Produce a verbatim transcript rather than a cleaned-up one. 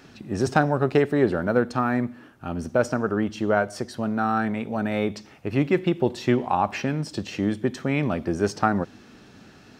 Is this time work okay for you? Is there another time? Um, is the best number to reach you at six one nine, eight one eight? If you give people two options to choose between, like does this time work?